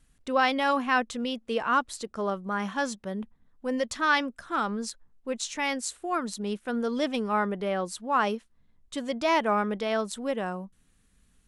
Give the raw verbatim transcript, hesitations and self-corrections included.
do I know how to meet the obstacle of my husband when the time comes which transforms me from the living Armadale's wife to the dead Armadale's widow.